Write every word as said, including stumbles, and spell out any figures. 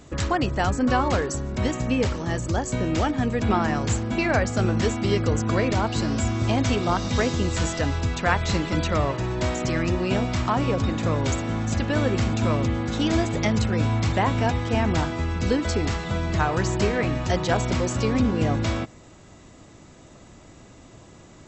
twenty thousand dollars. This vehicle has less than one hundred miles. Here are some of this vehicle's great options: anti-lock braking system, traction control, steering wheel audio controls, stability control, keyless entry, backup camera, Bluetooth, power steering, adjustable steering wheel,